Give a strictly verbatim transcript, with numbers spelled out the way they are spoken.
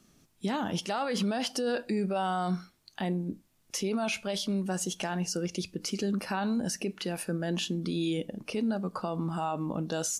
Ja, ich glaube, ich möchte über ein Thema sprechen, was ich gar nicht so richtig betiteln kann. Es gibt ja für Menschen, die Kinder bekommen haben und das